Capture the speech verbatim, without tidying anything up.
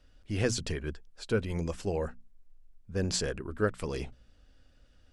He hesitated, studying the floor, then said regretfully,